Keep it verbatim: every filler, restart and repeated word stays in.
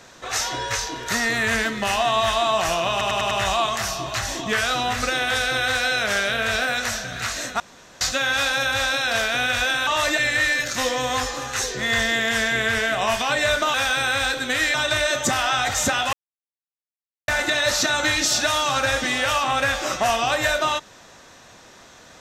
شبیش داره بیاره آقای ما